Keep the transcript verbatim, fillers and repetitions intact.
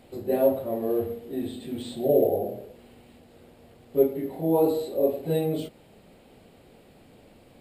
the downcomer is too small, but because of things